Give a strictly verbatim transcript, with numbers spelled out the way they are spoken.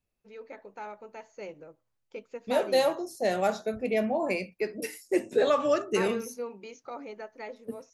viu o que estava acontecendo? O que, que você faria? Meu Deus do céu, acho que eu queria morrer, porque, pelo amor de Deus. Aí os zumbis correndo atrás de você.